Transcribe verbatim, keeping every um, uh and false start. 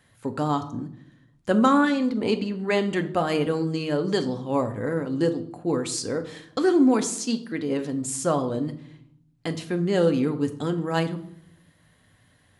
forgotten. The mind may be rendered by it only a little harder, a little coarser, a little more secretive and sullen, and familiar with unwritable